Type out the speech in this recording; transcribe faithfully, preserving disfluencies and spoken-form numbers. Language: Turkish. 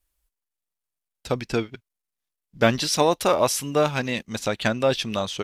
Tabii tabii. Bence salata aslında hani mesela kendi açımdan